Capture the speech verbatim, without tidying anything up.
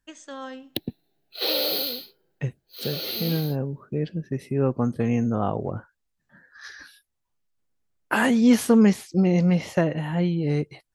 ¿Qué soy? Está lleno de agujeros y sigo conteniendo agua. Ay, eso me, me, me sa- ay, eh,